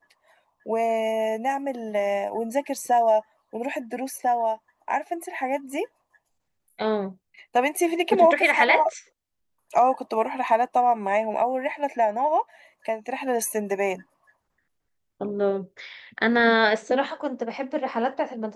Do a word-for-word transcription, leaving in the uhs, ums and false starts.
ونعمل ونذاكر سوا ونروح الدروس سوا. عارفة انت الحاجات دي؟ اه. طب انت في ليكي كنت بتروحي مواقف رحلات؟ حلوة؟ اه، كنت بروح رحلات طبعا معاهم. اول رحلة طلعناها كانت رحلة للسندباد. الله. انا الصراحه كنت بحب الرحلات بتاعت المدرسه